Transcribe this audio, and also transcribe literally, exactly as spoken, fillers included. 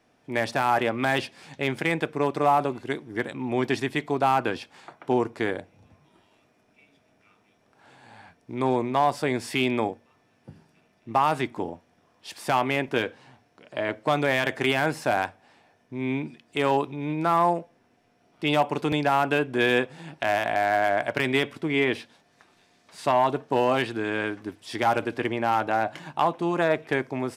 nesta área, mas enfrenta, por outro lado, muitas dificuldades, porque no nosso ensino básico, especialmente eh, quando eu era criança, eu não tinha a oportunidade de eh, aprender português. Só depois de, de chegar a determinada altura que comecei